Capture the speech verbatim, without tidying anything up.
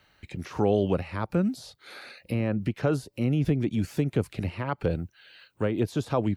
control what happens. And because anything that you think of can happen, right? It's just how we